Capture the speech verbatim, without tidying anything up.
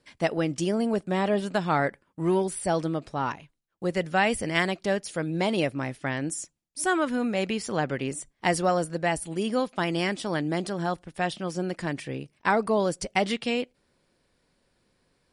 that when dealing with matters of the heart, rules seldom apply. With advice and anecdotes from many of my friends, some of whom may be celebrities, as well as the best legal, financial, and mental health professionals in the country, our goal is to educate,